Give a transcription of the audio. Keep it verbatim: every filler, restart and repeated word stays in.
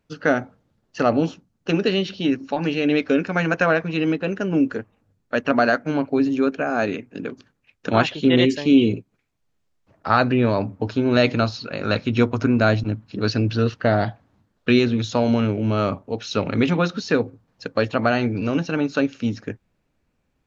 ficar, sei lá, vamos, tem muita gente que forma engenharia mecânica, mas não vai trabalhar com engenharia mecânica nunca. Vai trabalhar com uma coisa de outra área, entendeu? Então Ah, acho que que meio interessante. que abre ó, um pouquinho o leque, nosso, é, leque de oportunidade, né? Porque você não precisa ficar preso em só uma, uma opção. É a mesma coisa que o seu. Você pode trabalhar em- não necessariamente só em física.